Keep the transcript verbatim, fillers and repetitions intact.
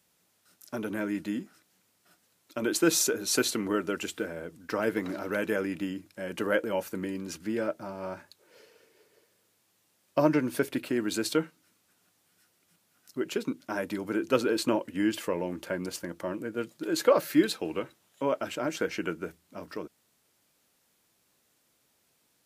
and an L E D. And it's this uh, system where they're just uh, driving a red L E D uh, directly off the mains via a one hundred fifty K resistor, which isn't ideal, but it does, it's not used for a long time, this thing apparently. There, it's got a fuse holder. Oh, actually I should have the, I'll draw